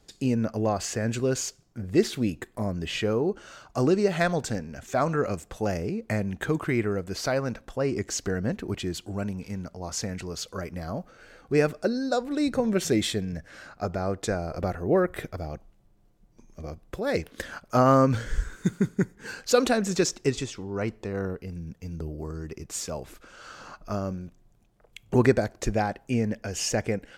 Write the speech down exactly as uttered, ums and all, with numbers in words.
in Los Angeles. This week on the show, Olivia Hamilton, founder of Play and co-creator of the Silent Play Experiment, which is running in Los Angeles right now. We have a lovely conversation about uh, about her work, about about play. Um, sometimes it's just it's just right there in in the word itself. Um, we'll get back to that in a second.